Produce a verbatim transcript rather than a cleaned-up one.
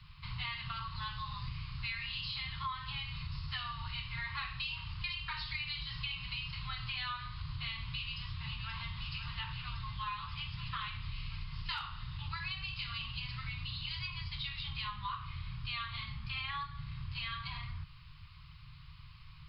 and above level variation on it. So if you're having, getting frustrated just getting the basic one down, then maybe just going to go ahead and be doing that for a little while. Take some time. So what we're going to be doing is we're going to be using this Egyptian down walk, down and down, down and